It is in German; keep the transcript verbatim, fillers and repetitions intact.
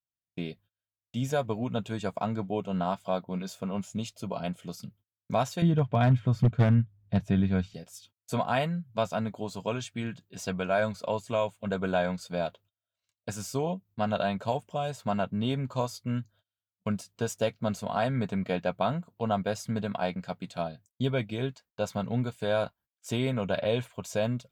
Okay. Dieser beruht natürlich auf Angebot und Nachfrage und ist von uns nicht zu beeinflussen. Was wir jedoch beeinflussen können, erzähle ich euch jetzt. Zum einen, was eine große Rolle spielt, ist der Beleihungsauslauf und der Beleihungswert. Es ist so, man hat einen Kaufpreis, man hat Nebenkosten und das deckt man zum einen mit dem Geld der Bank und am besten mit dem Eigenkapital. Hierbei gilt, dass man ungefähr zehn oder elf Prozent